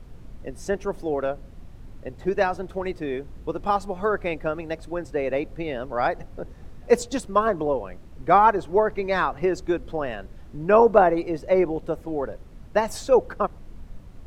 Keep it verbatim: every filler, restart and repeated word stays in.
in Central Florida in two thousand twenty-two with a possible hurricane coming next Wednesday at eight p.m., right? It's just mind-blowing. God is working out His good plan. Nobody is able to thwart it. That's so comforting.